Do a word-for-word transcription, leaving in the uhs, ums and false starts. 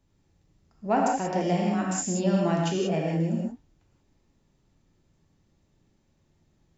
What are the landmarks near Maju Avenue?